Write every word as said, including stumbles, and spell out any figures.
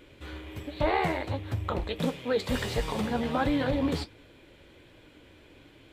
Eh, con que tú fuiste el que se comió a mi marido y a mis